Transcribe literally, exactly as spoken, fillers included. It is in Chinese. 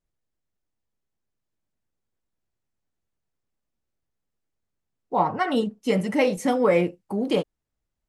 哇，那你简直可以称为古典。